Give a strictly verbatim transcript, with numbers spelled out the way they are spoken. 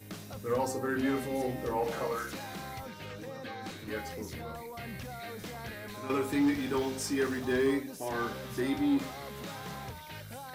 They're also very beautiful. They're all colored. The Expo as well. Another thing that you don't see every day are baby